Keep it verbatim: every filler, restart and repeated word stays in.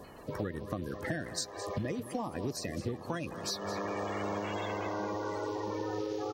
separated from their parents, may fly with sandhill cranes.